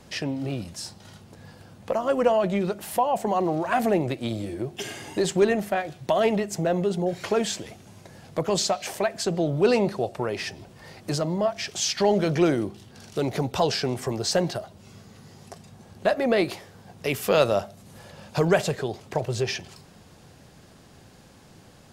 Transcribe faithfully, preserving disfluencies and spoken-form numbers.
needs. But I would argue that far from unravelling the E U, this will in fact bind its members more closely, because such flexible, willing cooperation is a much stronger glue than compulsion from the centre. Let me make a further heretical proposition.